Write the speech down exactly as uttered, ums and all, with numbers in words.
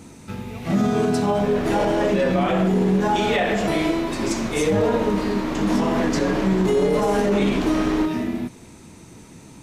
Thereby, he actually is able to contact me.